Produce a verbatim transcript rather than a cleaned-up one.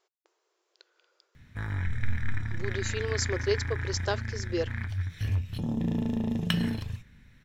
буду фильмы смотреть по приставке сбер